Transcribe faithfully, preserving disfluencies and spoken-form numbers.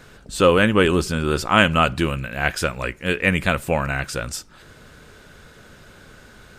So anybody listening to this, I am not doing an accent like any kind of foreign accents.